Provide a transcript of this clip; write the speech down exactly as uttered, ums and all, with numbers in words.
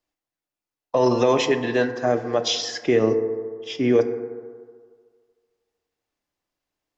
Although she didn't have much skill, she was